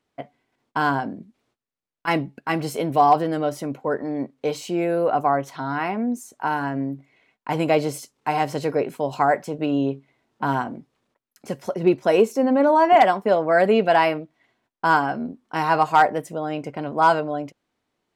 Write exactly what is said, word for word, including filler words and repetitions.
um, I'm I'm just involved in the most important issue of our times. Um, I think I just I have such a grateful heart to be um, to pl- to be placed in the middle of it. I don't feel worthy, but I'm um, I have a heart that's willing to kind of love and willing to